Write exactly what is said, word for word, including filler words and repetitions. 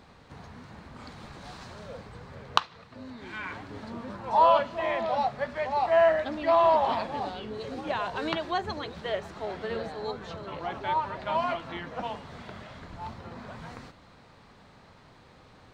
Oh, I mean, yeah, I mean, it wasn't like this cold, but it was a little chilly. Right back for a couple here.